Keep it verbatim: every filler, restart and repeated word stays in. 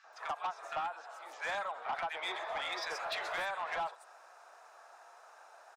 capacitadas, que fizeram academia de polícias, tiveram já